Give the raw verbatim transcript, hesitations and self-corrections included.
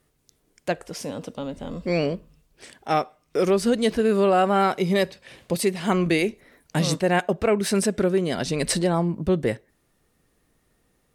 Takto si na to pamätám. Mm. A rozhodně to vyvolává i hned pocit hanby a mm. že teda opravdu jsem se provinila, že něco dělám blbě.